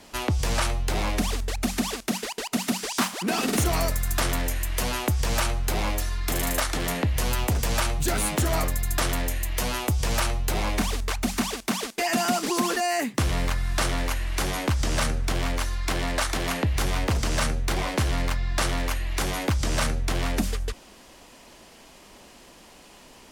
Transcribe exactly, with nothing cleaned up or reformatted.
Non-stop. Just drop. Get up, booty.